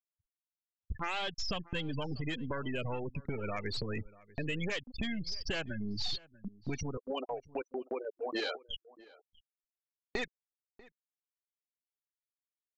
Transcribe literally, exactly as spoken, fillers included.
tied something as long as he didn't birdie that hole, which he could, obviously. And then you had two sevens, which would have won hole, which would have won. Yeah. yeah. It, it,